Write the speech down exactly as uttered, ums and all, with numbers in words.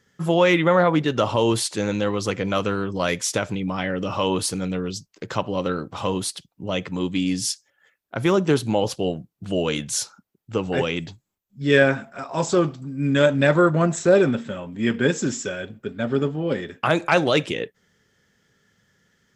Void. You remember how we did the host, and then there was like another like Stephenie Meyer, the host, and then there was a couple other host like movies. I feel like there's multiple Voids. The Void. I, yeah. Also, n- never once said in the film. The Abyss is said, but never the Void. I, I like it.